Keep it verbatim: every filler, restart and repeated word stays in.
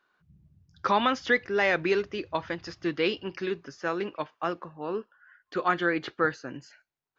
Common strict liability offenses today include the selling of alcohol to underage persons.